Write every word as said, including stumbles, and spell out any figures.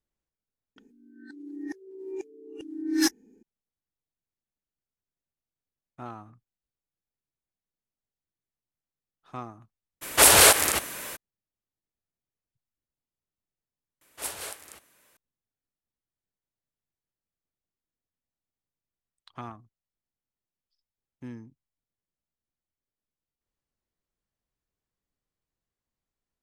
हाँ। हाँ। हाँ। हम्म।